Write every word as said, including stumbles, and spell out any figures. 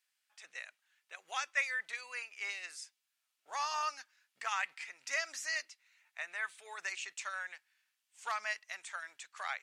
to them. That what they are doing is wrong, God condemns it, and therefore they should turn from it and turn to Christ.